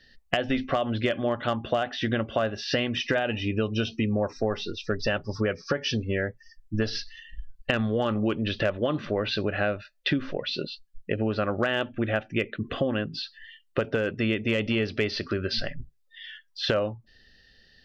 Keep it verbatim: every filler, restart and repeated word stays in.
As these problems get more complex, you're going to apply the same strategy. There'll just be more forces. For example, if we had friction here, this M one wouldn't just have one force, it would have two forces. If it was on a ramp, we'd have to get components, but the, the, the idea is basically the same. So